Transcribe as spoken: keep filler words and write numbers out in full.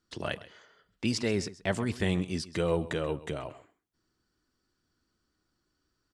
light. These days, everything is go, go, go.